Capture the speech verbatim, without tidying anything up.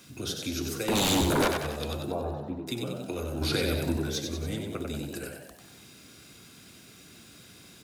L'esquizofrènia de la qual és víctima l'arrossega progressivament per dintre.